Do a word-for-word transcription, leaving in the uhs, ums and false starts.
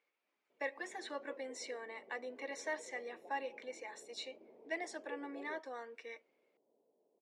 Per questa sua propensione ad interessarsi agli affari ecclesiastici venne soprannominato anche